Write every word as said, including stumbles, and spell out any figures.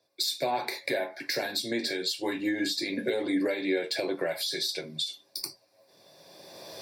Spark gap transmitters were used in early radio telegraph systems.